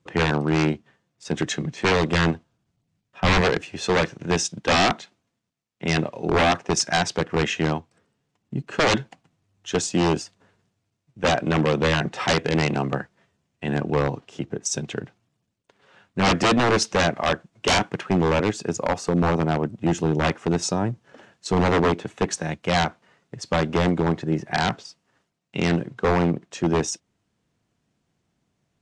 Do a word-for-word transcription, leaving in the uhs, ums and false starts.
appear in recenter to material again. However, if you select this dot and lock this aspect ratio, you could just use that number there and type in a number, and it will keep it centered. Now, I did notice that our gap between the letters is also more than I would usually like for this sign. So another way to fix that gap is by, again, going to these apps and going to this